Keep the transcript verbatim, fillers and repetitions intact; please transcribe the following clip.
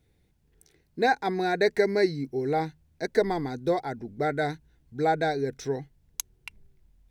Ne ame aɖeke meyi o la, ekema madɔ aɖugba ɖa bla ɖa ɣetrɔ.